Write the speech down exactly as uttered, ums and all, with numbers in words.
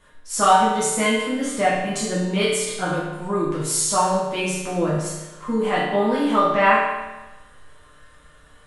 saw him descend from the step into the midst of a group of solemn-faced boys who had only held back